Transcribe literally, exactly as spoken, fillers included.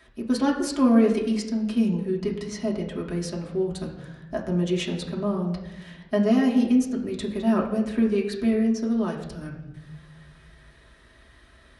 It was like the story of the Eastern king who dipped his head into a basin of water at the magician's command, and ere he instantly took it out, went through the experience of a lifetime.